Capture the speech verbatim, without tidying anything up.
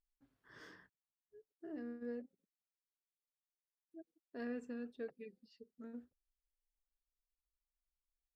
Evet. Evet, evet, çok yakışıklı.